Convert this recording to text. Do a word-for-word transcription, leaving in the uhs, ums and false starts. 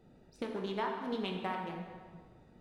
seguridad alimentaria.